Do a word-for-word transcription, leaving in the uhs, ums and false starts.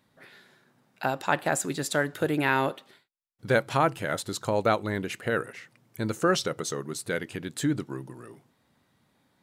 uh, podcast that we just started putting out. That podcast is called Outlandish Parish, and the first episode was dedicated to the Rougarou.